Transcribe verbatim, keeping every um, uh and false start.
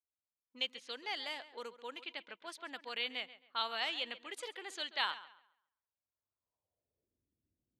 நேத்து சொன்னல ஒரு பொண்ணு கிட்ட ப்ரப்போஸ் பண்ண போறேன்னு, அவ என்ன பிடிச்சிருக்குன்னு சொல்லிட்டா.